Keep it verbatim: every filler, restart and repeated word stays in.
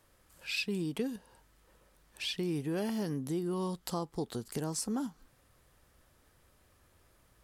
Skiru. Skiru er hendig å ta potetgraset med.